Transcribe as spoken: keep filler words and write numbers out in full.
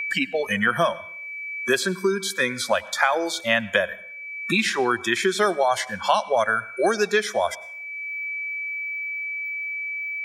people in your home. This includes things like towels and bedding. Be sure dishes are washed in hot water or the dishwasher.